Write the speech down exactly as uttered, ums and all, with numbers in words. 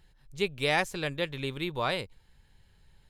J gas cylinder delivery boy